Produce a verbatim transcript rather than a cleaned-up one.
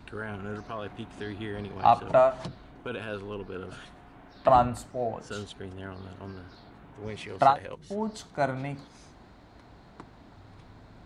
Around. It'll probably peek through here anyway. After, so, but it has a little bit of transport sunscreen there on the on the, the windshield, so that helps. करने